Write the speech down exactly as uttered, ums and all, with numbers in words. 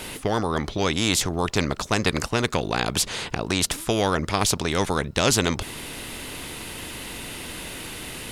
former employees who worked in McClendon Clinical Labs. At least four and possibly over a dozen employees